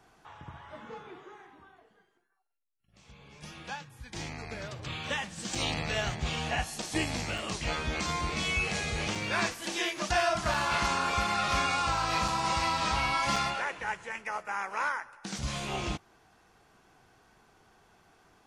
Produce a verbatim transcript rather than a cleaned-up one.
That's the jingle bell. That's the jingle bell. That's the jingle bell. That's the jingle bell rock. That's the jingle bell rock.